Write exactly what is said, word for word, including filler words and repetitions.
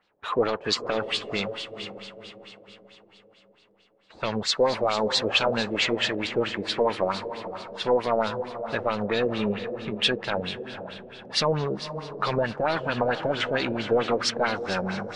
Skoro czystości są słowa usłyszane w dzisiejszej liturgii, słowa, słowa Ewangelii i czytań. Są komentarzem, ale także i drogowskazem.